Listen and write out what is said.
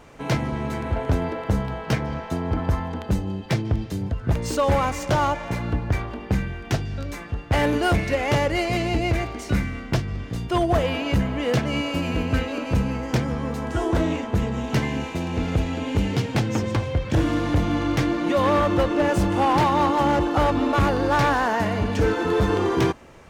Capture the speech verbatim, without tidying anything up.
So I stopped and looked at it the way it really is. The way it really is. You're the best part of my life.